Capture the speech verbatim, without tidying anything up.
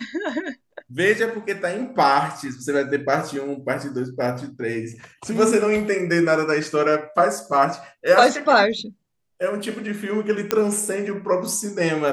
Veja porque está em partes. Você vai ter parte um, parte dois, parte três. Se você não entender nada da história, faz parte. Eu acho Faz que parte. é um tipo de filme que ele transcende o próprio cinema.